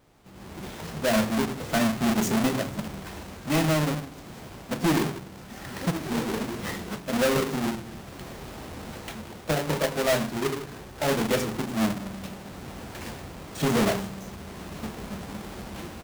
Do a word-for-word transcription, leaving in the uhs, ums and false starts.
Then I look to find who the submitter. Then I material. And I were to pour Coca-Cola into it, all the gas will put in. Choose the life.